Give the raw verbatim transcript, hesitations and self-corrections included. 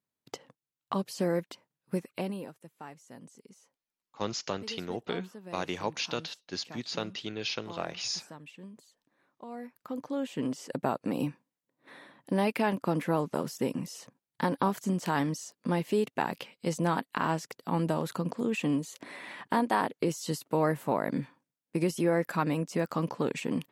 observed with any of the five senses. Konstantinopel war die Hauptstadt des Byzantinischen Reichs. Or conclusions about me. And I can't control those things. And oftentimes, my feedback is not asked on those conclusions. And that is just poor form. Because you are coming to a conclusion